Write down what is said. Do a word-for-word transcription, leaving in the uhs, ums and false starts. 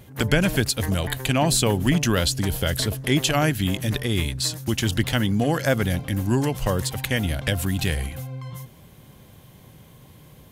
The benefits of milk can also redress the effects of H I V and AIDS, which is becoming more evident in rural parts of Kenya every day.